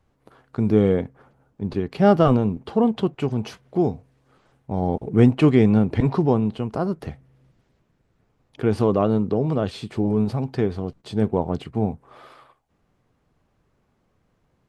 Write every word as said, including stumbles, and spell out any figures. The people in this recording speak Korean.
근데 이제 캐나다는 토론토 쪽은 춥고 어, 왼쪽에 있는 밴쿠버는 좀 따뜻해. 그래서 나는 너무 날씨 좋은 상태에서 지내고 와가지고